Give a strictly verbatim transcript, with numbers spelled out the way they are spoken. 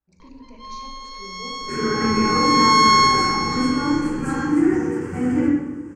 In der Geschäftsführung